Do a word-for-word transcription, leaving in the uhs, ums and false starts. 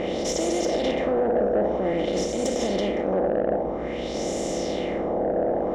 Stated editorial position is independent and liberal.